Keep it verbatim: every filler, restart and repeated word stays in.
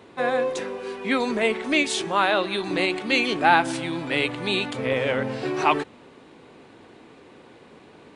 You make me smile, you make me laugh, you make me care. How